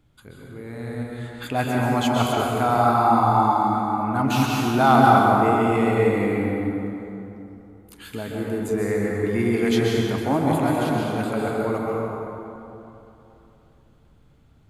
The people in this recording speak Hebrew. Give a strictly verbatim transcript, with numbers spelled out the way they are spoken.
החלטתי ממש בהחלטה, אמנם שקולה, אבל איך להגיד את זה, בלי רשת ביטחון, והחלטתי שאני הולך על הכל הכל.